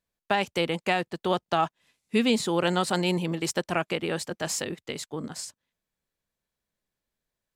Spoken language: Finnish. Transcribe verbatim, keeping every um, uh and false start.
päihteiden käyttö tuottaa hyvin suuren osan inhimillistä tragedioista tässä yhteiskunnassa.